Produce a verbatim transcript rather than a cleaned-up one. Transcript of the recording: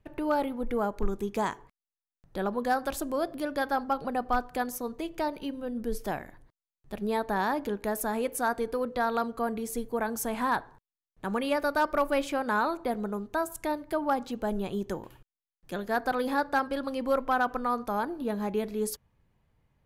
dua ribu dua puluh tiga. Dalam unggahan tersebut, Gilga tampak mendapatkan suntikan imun booster. Ternyata Gilga Syahid saat itu dalam kondisi kurang sehat. Namun ia tetap profesional dan menuntaskan kewajibannya itu. Gilga terlihat tampil menghibur para penonton yang hadir di